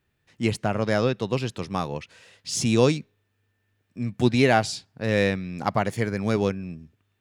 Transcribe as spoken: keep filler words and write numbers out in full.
y está rodeado de todos estos magos. Si hoy pudieras eh, aparecer de nuevo en